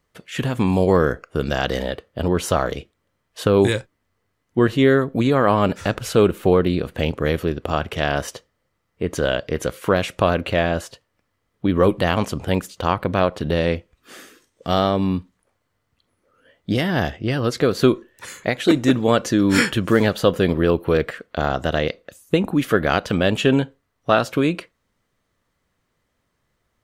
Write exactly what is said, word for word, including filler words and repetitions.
should have more than that in it, and we're sorry. So yeah. We're here. We are on episode forty of Paint Bravely, the podcast. It's a it's a fresh podcast. We wrote down some things to talk about today. Um, yeah, yeah, let's go. So, I actually did want to to bring up something real quick uh, that I think we forgot to mention last week.